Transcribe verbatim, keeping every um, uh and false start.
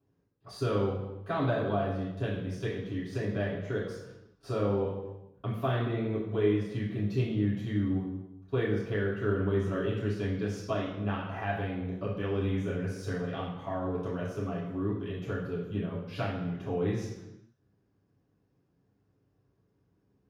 So, combat-wise, you tend to be sticking to your same bag of tricks. So, I'm finding ways to continue to play this character in ways that are interesting despite not having abilities that are necessarily on par with the rest of my group in terms of, you know, shiny new toys.